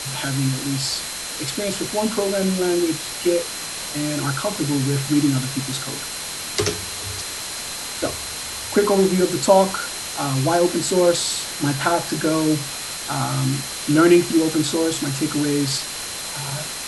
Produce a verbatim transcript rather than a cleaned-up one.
having at least experience with one programming language, Git, and are comfortable with reading other people's code. So, quick overview of the talk, uh, why open source, my path to go, um, learning through open source, my takeaways, uh,